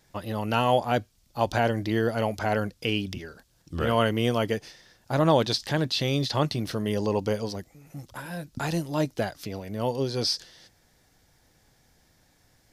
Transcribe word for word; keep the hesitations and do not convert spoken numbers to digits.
You know, now I, I'll pattern deer. I don't pattern a deer. Right. You know what I mean? Like, it, I don't know. It just kind of changed hunting for me a little bit. It was like, I, I didn't like that feeling. You know, it was just,